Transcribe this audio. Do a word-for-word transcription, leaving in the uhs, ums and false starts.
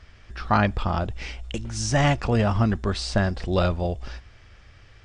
tripod exactly one hundred percent level.